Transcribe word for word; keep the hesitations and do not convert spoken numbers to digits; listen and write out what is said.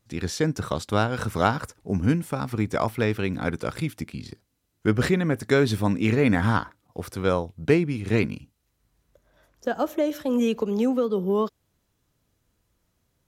die recent te gast waren, gevraagd om hun favoriete aflevering uit het archief te kiezen. We beginnen met de keuze van Irene H., oftewel Baby Reni. De aflevering die ik opnieuw wilde horen